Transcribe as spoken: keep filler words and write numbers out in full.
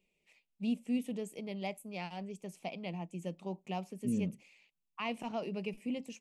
Wie fühlst du das in den letzten Jahren sich das verändert hat, dieser Druck? Glaubst du, es ist Ja. jetzt einfacher, über Gefühle zu